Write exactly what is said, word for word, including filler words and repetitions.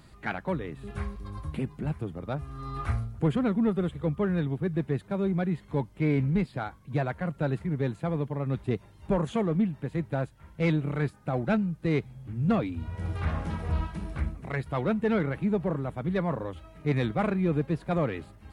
Caracoles. ¡Qué platos, ¿verdad? Pues son algunos de los que componen el buffet de pescado y marisco que en mesa y a la carta le sirve el sábado por la noche por solo mil pesetas el restaurante Noy. Restaurante Noy, regido por la familia Morros, en el barrio de Pescadores.